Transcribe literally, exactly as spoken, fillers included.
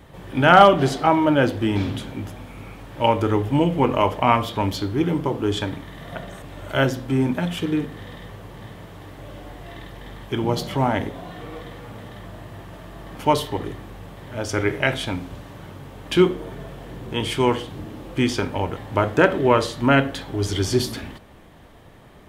Now disarmament has been, or the removal of arms from civilian population has been actually, it was tried forcefully as a reaction to ensure peace and order, but that was met with resistance.